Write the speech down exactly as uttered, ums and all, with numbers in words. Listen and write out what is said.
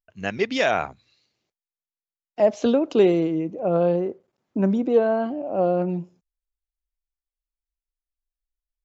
Namibia. Absolutely. Uh, Namibia, um,